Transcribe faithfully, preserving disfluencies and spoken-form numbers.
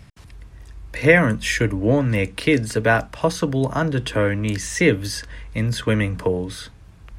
Parents should warn their kids about possible undertow near sieves in swimming pools.